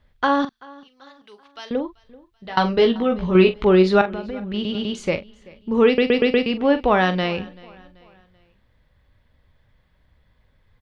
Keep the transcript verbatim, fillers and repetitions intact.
আহ, ইমান দুখ পালো। ডাম্বেলবোৰ ভৰিত পৰি যোৱাৰ বাবে বিষিছে। ভৰি দিবই পৰা নাই।